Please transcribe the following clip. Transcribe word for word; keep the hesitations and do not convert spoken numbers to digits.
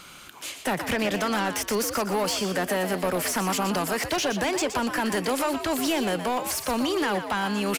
Tak, premier Donald Tusk ogłosił datę wyborów samorządowych. To, że będzie pan kandydował, to wiemy, bo wspominał pan już